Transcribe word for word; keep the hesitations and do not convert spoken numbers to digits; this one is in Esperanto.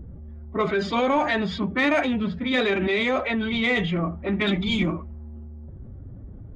Profesoro en Supera Industria Lernejo en Lieĝo, en Belgio.